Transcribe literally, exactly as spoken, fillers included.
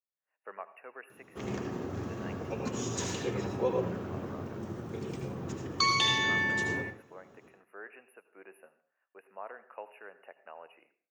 From October sixteenth to the nineteenth, exploring the convergence of Buddhism with modern culture and technology.